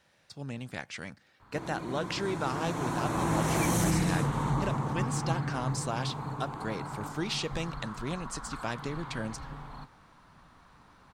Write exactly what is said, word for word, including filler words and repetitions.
manufacturing. Get that luxury vibe without the luxury price tag. Hit up quince.com slash upgrade for free shipping and three sixty-five day returns.